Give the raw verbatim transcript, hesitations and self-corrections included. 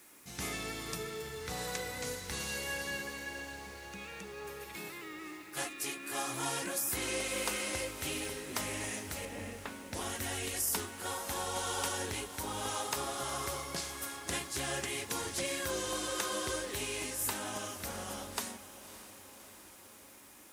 Katika harusi ile Bwana Yesu kaalikwa, na jaribu jiuliza